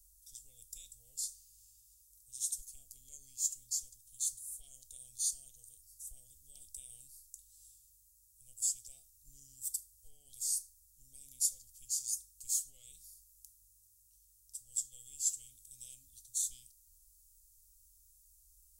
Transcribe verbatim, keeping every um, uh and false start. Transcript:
because what I did was I just took out the low E string saddle piece and filed down the side of it, filed it right down, and obviously that moved all the remaining saddle pieces this way towards the low E string, and then you can see